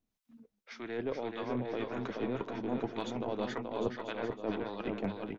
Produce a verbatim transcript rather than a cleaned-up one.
Шүрәле алдаган кайбер кешеләр урман уртасында адашып калып һәлак тә булалар икән.